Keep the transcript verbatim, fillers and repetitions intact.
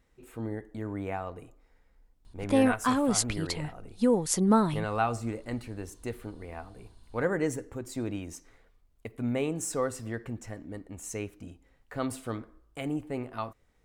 from your, your reality. Maybe They're not so ours, Peter, your reality. Yours and mine. And allows you to enter this different reality. Whatever it is that puts you at ease, if the main source of your contentment and safety comes from anything out